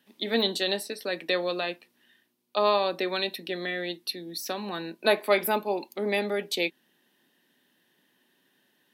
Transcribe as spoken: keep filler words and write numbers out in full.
even in Genesis, like, they were like, oh, they wanted to get married to someone. Like, for example, remember Jacob?